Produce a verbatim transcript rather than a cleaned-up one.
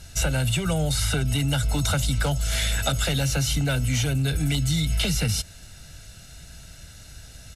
À la violence des narcotrafiquants après l'assassinat du jeune Mehdi Kessassi.